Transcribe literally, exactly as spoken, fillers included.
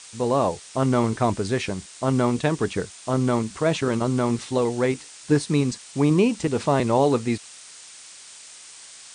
Below, unknown composition, unknown temperature, unknown pressure and unknown flow rate. This means we need to define all of these